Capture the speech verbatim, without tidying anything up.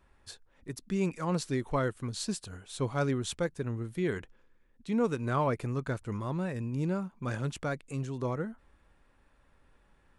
It's being honestly acquired from a sister, so highly respected and revered. Do you know that now I can look after Mama and Nina, my hunchback angel daughter?